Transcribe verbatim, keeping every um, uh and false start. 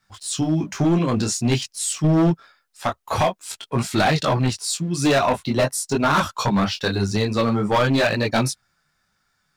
zu tun und es nicht zu verkopft und vielleicht auch nicht zu sehr auf die letzte Nachkommastelle sehen, sondern wir wollen ja in der ganz